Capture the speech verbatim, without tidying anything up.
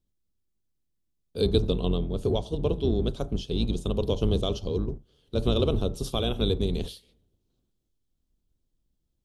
جدا انا موافق، واعتقد برضه مدحت مش هيجي، بس انا برضه عشان ما يزعلش هقول له، لكن غالبا هتصف علينا احنا الاثنين يعني.